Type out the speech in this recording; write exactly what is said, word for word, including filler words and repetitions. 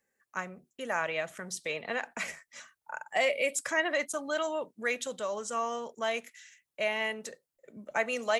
I'm Ilaria from Spain. And I, it's kind of, it's a little Rachel Dolezal like, and I mean, like